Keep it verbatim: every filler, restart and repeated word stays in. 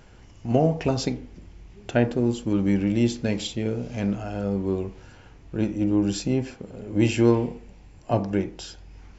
More classic titles will be released next year and I will it will receive visual upgrades